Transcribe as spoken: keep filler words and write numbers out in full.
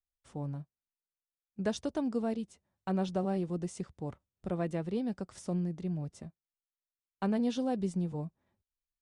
фона. Да что там говорить, она ждала его до сих пор, проводя время как в сонной дремоте. Она не жила без него,